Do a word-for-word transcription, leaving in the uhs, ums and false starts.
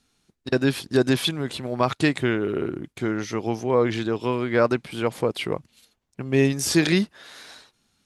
Il y a des, il y a des films qui m'ont marqué que, que je revois, que j'ai re-regardé plusieurs fois, tu vois. Mais une série.